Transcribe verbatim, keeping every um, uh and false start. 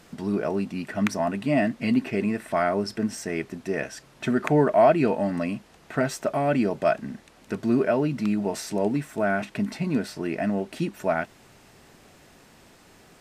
blue L E D comes on again, indicating the file has been saved to disk. To record audio only, press the audio button. The blue L E D will slowly flash continuously and will keep flashing